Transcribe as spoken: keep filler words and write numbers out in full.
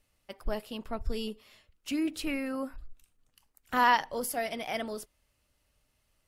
like working properly due to uh, also an animal's